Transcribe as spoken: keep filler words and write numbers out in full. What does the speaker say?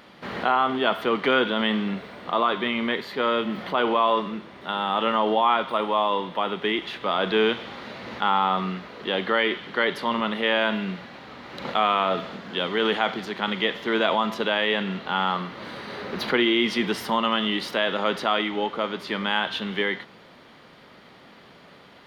Um, yeah, I feel good. I mean, I like being in Mexico, play well. Uh, I don't know why I play well by the beach, but I do. Um, yeah, great, great tournament here, and uh, yeah, really happy to kind of get through that one today. And um, it's pretty easy this tournament. You stay at the hotel, you walk over to your match, and very